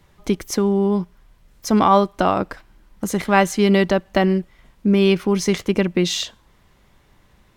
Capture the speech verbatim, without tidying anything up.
zu, zum Alltag. Also ich weiss wie nicht, ob du dann mehr vorsichtiger bist.